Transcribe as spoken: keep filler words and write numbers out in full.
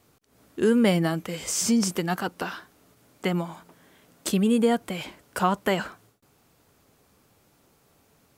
運命なんて信じてなかった。でも君に出会って変わったよ。